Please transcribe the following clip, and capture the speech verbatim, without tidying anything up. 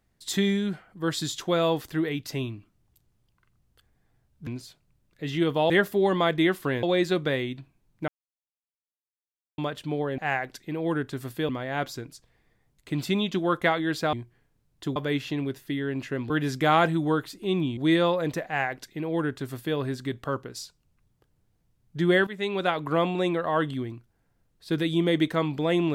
two, verses twelve through eighteen. As you have all, therefore, my dear friend, always obeyed, not much more in act, in order to fulfill my absence. Continue to work out your salvation to salvation with fear and trembling. For it is God who works in you, will and to act, in order to fulfill his good purpose. Do everything without grumbling or arguing, so that you may become blameless